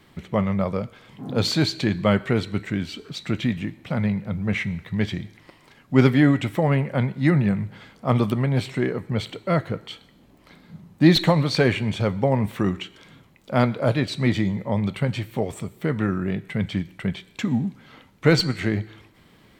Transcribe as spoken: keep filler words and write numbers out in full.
with one another, assisted by Presbytery's Strategic Planning and Mission Committee, with a view to forming an union under the ministry of Mister Urquhart. These conversations have borne fruit, and at its meeting on the twenty-fourth of February twenty twenty-two, Presbytery